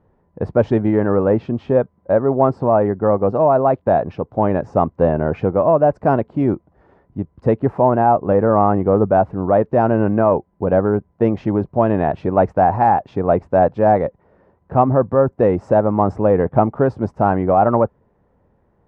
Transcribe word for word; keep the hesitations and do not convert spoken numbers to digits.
especially if you're in a relationship, every once in a while your girl goes, oh, I like that, and she'll point at something, or she'll go, oh, that's kind of cute. You take your phone out later on, you go to the bathroom, write down in a note whatever thing she was pointing at. She likes that hat. She likes that jacket. Come her birthday seven months later, come Christmas time, you go, I don't know what